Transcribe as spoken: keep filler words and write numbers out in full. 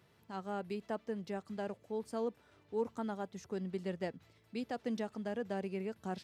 Ага Бейтаптын жакындары кол салып, ооруканага түшкөнүн билдирди. Бейтаптын жакындары дарыгерге каршы